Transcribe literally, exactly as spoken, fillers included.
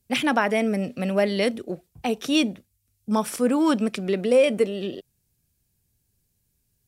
نحن بعدين من منولد، وأكيد مفروض مثل بالبلاد